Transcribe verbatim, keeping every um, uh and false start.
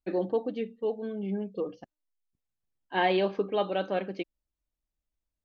Pegou um pouco de fogo no disjuntor, sabe? Aí eu fui pro laboratório que eu tinha